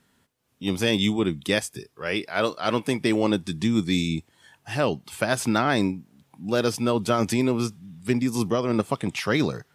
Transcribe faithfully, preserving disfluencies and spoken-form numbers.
You know what I'm saying? You would have guessed it, right? I don't I don't think they wanted to do the hell. Fast Nine let us know John Cena was Vin Diesel's brother in the fucking trailer.